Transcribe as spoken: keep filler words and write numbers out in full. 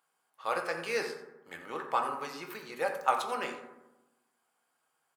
حٲرت انگیز! مےٚ میوٗل پنُن وظیفہٕ یہِ رٮ۪تھ اژوُنُے۔